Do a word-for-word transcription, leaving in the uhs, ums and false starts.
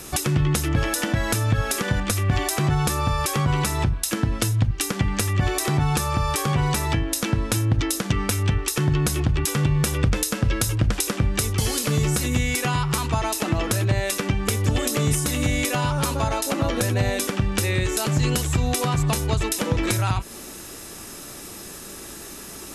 Les ansignes sous